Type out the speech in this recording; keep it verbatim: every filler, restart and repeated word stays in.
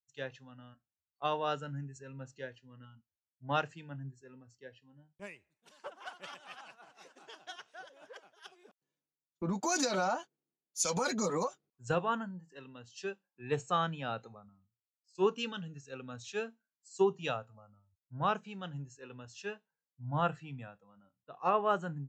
क्या छु वनान आवाजन हंदिस इल्मस क्या छु वनान मार्फीमन हंदिस इल्मस क्या छु वनान रुको जरा सबर करो जबान हंदिस इल्मस छु लिसानियात वनान सोतीमन हंदिस इल्मस छु सोतियात वनान मार्फीमन हंदिस इल्मस छु मार्फीमियात वनान तो आवाजन